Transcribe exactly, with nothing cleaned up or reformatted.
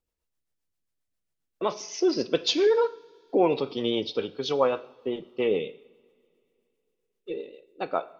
まあ、そうですね。まあ中学校の時にちょっと陸上はやっていて、えーなんか、